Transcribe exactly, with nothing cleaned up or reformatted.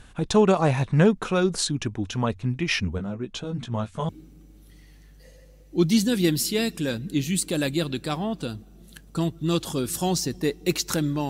I told her I had no clothes suitable to my condition when I returned to my father. Au dix-neuvième siècle et jusqu'à la guerre de quarante, quand notre France était extrêmement